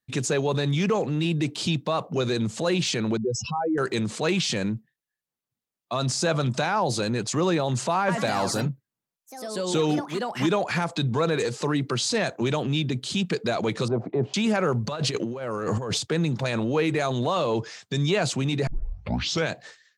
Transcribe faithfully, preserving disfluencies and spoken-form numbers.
You could say, well, then you don't need to keep up with inflation, with this higher inflation on seven thousand. It's really on five thousand. So, so we, don't, we, don't have, we don't have to run it at three percent. We don't need to keep it that way. Because if, if she had her budget where her spending plan way down low, then yes, we need to have percent.